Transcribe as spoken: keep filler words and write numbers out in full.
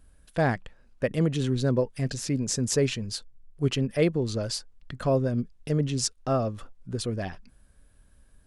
fact that images resemble antecedent sensations, which enables us to call them images of this or that.